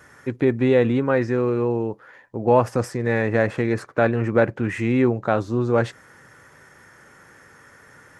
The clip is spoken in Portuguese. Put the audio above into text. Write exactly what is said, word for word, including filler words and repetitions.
M P B ali, mas eu, eu, eu gosto assim, né? Já cheguei a escutar ali um Gilberto Gil, um Cazuza, eu acho